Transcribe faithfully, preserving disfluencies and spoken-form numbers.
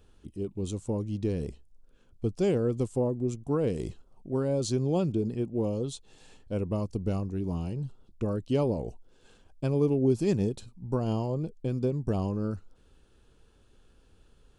It was a foggy day, but there the fog was gray, whereas in London it was, at about the boundary line, dark yellow, and a little within it, brown, and then browner.